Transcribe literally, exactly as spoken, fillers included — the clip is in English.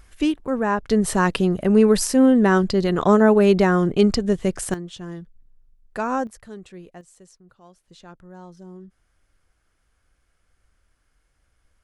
Feet were wrapped in sacking, and we were soon mounted and on our way down into the thick sunshine. God's country, as Sisson calls the Chaparral Zone.